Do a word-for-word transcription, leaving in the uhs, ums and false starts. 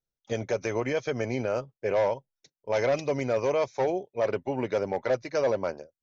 En categoria femenina, però, la gran dominadora fou la República Democràtica d'Alemanya.